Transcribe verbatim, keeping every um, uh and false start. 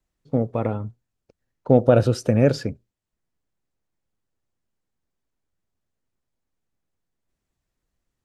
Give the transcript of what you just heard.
como para, como para sostenerse.